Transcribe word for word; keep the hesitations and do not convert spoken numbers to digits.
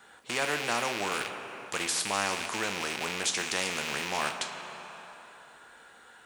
He uttered not a word, but he smiled grimly when Mister Damon remarked,